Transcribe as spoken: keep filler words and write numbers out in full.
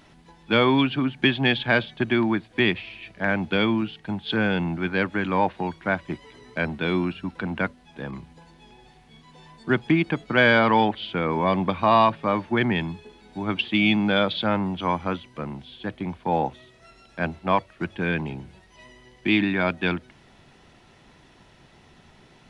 those whose business has to do with fish, and those concerned with every lawful traffic, and those who conduct them. Repeat a prayer also on behalf of women who have seen their sons or husbands setting forth and not returning. Figlia del